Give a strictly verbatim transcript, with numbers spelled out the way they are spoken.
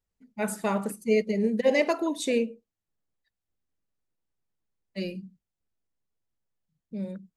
As faltas que você ia ter. Não deu nem para curtir. Sei. Hum.